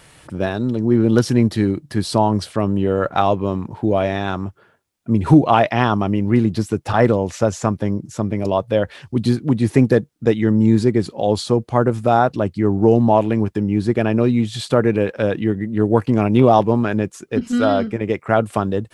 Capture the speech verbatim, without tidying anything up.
then. Like we've been listening to to songs from your album Who I Am. I mean, Who I Am. I mean, really, just the title says something something a lot there. Would you would you think that that your music is also part of that? Like you're role modeling with the music. And I know you just started a, a you're you're working on a new album, and it's it's mm-hmm. uh, going to get crowdfunded.